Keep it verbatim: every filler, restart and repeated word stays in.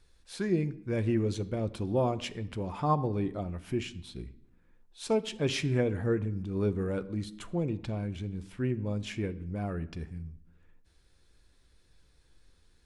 seeing that he was about to launch into a homily on efficiency, such as she had heard him deliver at least twenty times in the three months she had been married to him.